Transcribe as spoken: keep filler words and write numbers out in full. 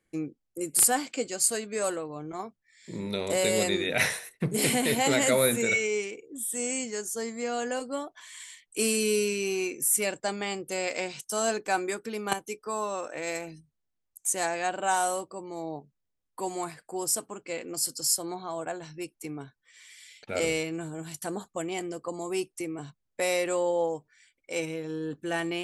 Y tú sabes que yo soy biólogo, ¿no? No tengo ni Em, idea. Me acabo de enterar. sí, sí, yo soy biólogo y ciertamente esto del cambio climático eh, se ha agarrado como, como excusa porque nosotros somos ahora las víctimas. Claro. Eh, nos, nos estamos poniendo como víctimas, pero el planeta